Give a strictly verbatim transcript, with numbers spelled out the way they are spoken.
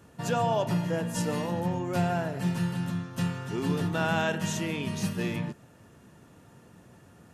Door, but that's alright. Who am I to change things?